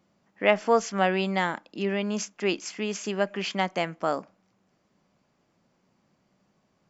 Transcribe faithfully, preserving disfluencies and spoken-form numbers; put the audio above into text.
Raffles Marina Ernani Street Sri Siva Krishna Temple